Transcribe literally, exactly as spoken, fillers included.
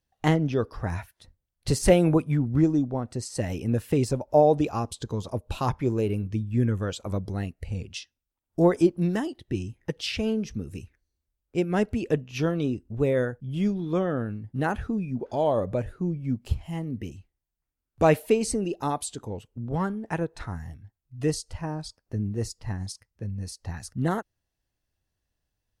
and your craft to saying what you really want to say in the face of all the obstacles of populating the universe of a blank page. Or it might be a change movie. It might be a journey where you learn not who you are, but who you can be. By facing the obstacles one at a time, this task, then this task, then this task. Not